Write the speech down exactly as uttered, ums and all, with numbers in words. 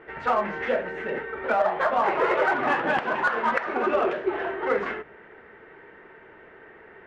Thomas Jefferson, founding father. Look, first